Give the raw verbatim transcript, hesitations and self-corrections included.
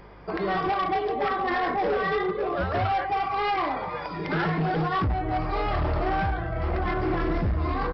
Ada kita